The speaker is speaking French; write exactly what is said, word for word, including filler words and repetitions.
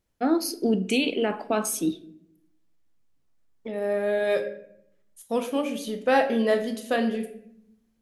onze ou D, la Croatie? Euh, Franchement, je suis pas une avide fan du